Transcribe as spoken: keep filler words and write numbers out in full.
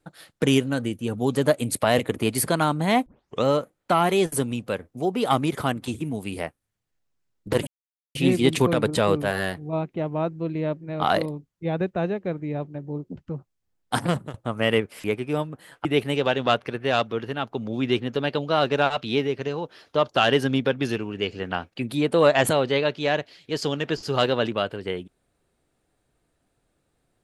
प्रेरणा देती है, बहुत ज्यादा इंस्पायर करती है, जिसका नाम है अ, तारे जमी पर। वो भी आमिर खान की ही मूवी है। जी दरकील, ये छोटा बिल्कुल बच्चा बिल्कुल। होता है। वाह क्या बात बोली आपने, वो आ, तो यादें ताजा कर दी आपने बोलकर तो। मैंने किया क्योंकि हम मूवी देखने के बारे में बात कर रहे थे, आप बोल रहे थे ना आपको मूवी देखने, तो मैं कहूंगा अगर आप ये देख रहे हो तो आप तारे जमीन पर भी जरूर देख लेना, क्योंकि ये तो ऐसा हो जाएगा कि यार ये सोने पे सुहागा वाली बात हो जाएगी।